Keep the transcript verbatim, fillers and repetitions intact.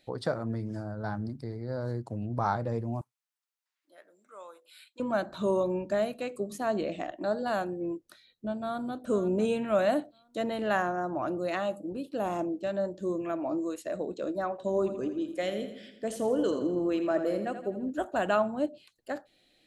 hỗ trợ mình, ờ, làm những cái, ơ, cúng bái đây, đúng không? Dạ đúng rồi. Nhưng mà thường cái cái cú sa giới hạn đó là nó nó nó thường niên rồi á, cho nên là mọi người ai cũng biết làm, cho nên thường là mọi người sẽ hỗ trợ nhau thôi, bởi vì cái cái số lượng người mà đến đó cũng rất là đông ấy. Các